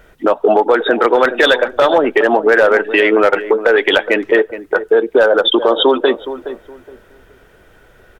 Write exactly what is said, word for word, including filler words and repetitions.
nos convocó el centro comercial, acá estamos y queremos ver a ver si hay una respuesta de que la gente se acerque, haga la, su consulta y